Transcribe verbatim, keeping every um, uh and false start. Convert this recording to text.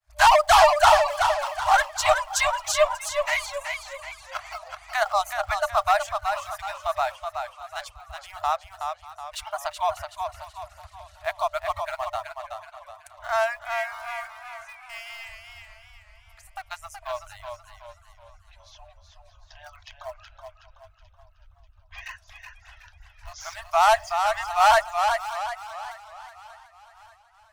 抖抖抖抖，我啾啾啾啾。Kan ah, sebentar babash, babash, babash, babash. Tadinho rápido, rápido, rápido. Chama essa cobra, essa cobra. É cobra, é cobra, quero matar, quero matar. Ai, ai, ai. O que você tá com essas cobras aí? Eu sou um trailer de cobra, de cobra, de cobra. Não me bate, não me bate, bate, bate, bate.